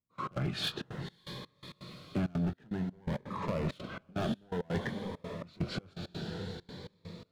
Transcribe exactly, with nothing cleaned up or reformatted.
Christ. And I'm becoming more like Christ, not more like a success